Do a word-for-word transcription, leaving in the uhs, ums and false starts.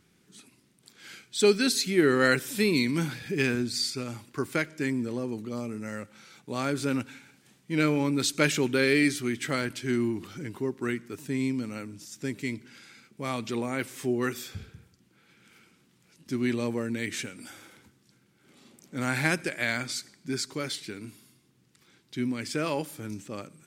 So this year, our theme is uh, perfecting the love of God in our lives. And, you know, on the special days, we try to incorporate the theme. And I'm thinking, wow, July fourth, do we love our nation? And I had to ask this question to myself and thought,